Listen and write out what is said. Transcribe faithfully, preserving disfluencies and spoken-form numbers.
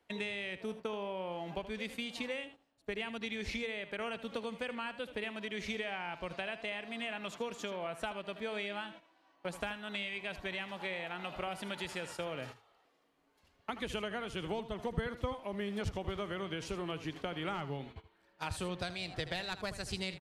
Rende tutto un po' più difficile. Speriamo di riuscire, per ora è tutto confermato, speriamo di riuscire a portare a termine. L'anno scorso al sabato pioveva, quest'anno nevica, speriamo che l'anno prossimo ci sia il sole. Anche se la gara si è svolta al coperto, Omegna scopre davvero di essere una città di lago. Assolutamente, bella questa sinergia.